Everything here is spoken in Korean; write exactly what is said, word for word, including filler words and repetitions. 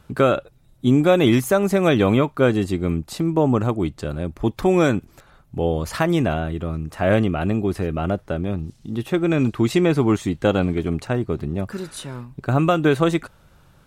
그러니까 인간의 일상생활 영역까지 지금 침범을 하고 있잖아요. 보통은 뭐 산이나 이런 자연이 많은 곳에 많았다면 이제 최근에는 도심에서 볼 수 있다라는 게 좀 차이거든요. 그렇죠. 그러니까 한반도에 서식